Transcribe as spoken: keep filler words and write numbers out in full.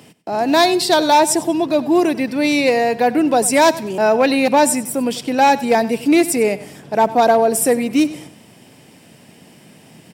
نه انشاءالله چې خو موږ ګورو د دوی ګډون به زیات وي ولې بعضې څه مشکلات یا اندېښنې چې راپارول سوي دي